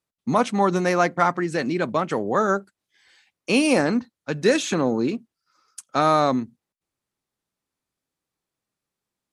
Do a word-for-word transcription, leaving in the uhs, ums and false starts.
much more than they like properties that need a bunch of work. And additionally, um,